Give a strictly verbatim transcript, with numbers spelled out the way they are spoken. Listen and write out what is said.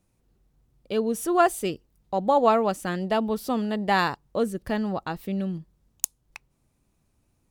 Ewusiwa se ɔbɔware wɔ Sanda bosom no da a odzi kan wɔ afe no mu.